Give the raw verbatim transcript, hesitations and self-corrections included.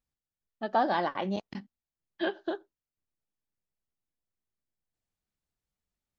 Nó có gọi lại nha.